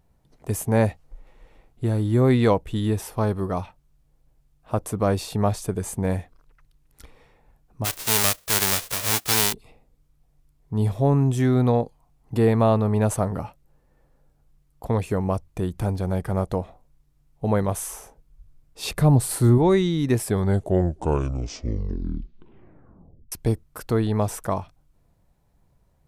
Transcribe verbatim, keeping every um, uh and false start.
ですね。いや、いよいよ ピーエスファイブ が発売しましてですね、待ちに待っておりました。本当に日本中のゲーマーの皆さんがこの日を待っていたんじゃないかなと思います。しかもすごいですよね、今回のそのスペックといいますか、